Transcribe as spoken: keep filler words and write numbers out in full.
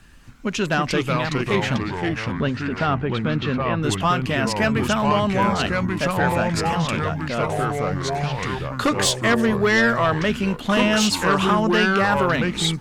which is now which taking is now application. application. Links to topics Link mentioned to in this podcast can be found online at fairfax county dot gov. Cooks everywhere are making plans for holiday gatherings.